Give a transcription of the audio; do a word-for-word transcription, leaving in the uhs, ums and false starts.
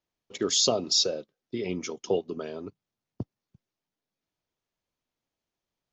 your son said, the angel told the man.